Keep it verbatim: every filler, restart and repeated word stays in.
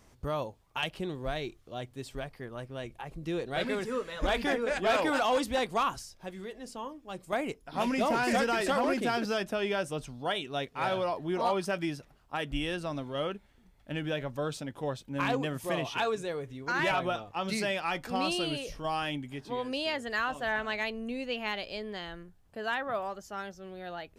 bro, I can write like this record, like like I can do it. Riker, Let me do it, man. Let Riker, me do it. Riker would always be like, Ross, have you written a song? Like, write it. How like, many go. times start, did I? How working. many times did I tell you guys, let's write? Like, yeah. I would, we would well, always have these ideas on the road, and it'd be like a verse and a chorus, and then we'd never bro, finish it. I was there with you. What yeah, but about? I'm Dude, saying I constantly me, was trying to get you. Well, me as an outsider, I'm like, I knew they had it in them because I wrote all the songs when we were like